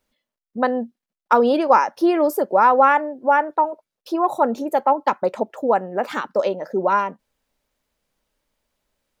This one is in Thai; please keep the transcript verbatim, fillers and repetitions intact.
มันเอางี้ดีกว่าพี่รู้สึกว่าว่านว่านต้องพี่ว่าคนที่จะต้องกลับไปทบทวนแล้วถามตัวเองอะคือว่าน